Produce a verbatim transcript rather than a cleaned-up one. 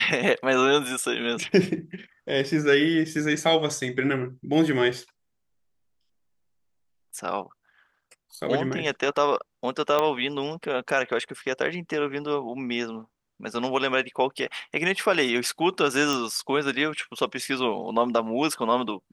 É, mais ou menos isso aí mesmo. É, esses aí, esses aí salva sempre, né, mano? Bom demais. Salva. Salva Ontem demais. até eu tava, ontem eu tava ouvindo um, que, cara, que eu acho que eu fiquei a tarde inteira ouvindo o mesmo. Mas eu não vou lembrar de qual que é. É que nem eu te falei, eu escuto às vezes as coisas ali, eu tipo, só pesquiso o nome da música, o nome do,